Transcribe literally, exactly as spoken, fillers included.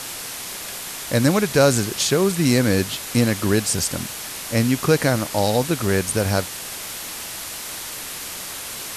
And then what it does is it shows the image in a grid system. And you click on all the grids that have